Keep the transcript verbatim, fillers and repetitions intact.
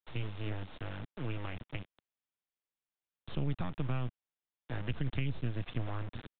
easy as uh, we might think. So we talked about uh, different cases, if you want,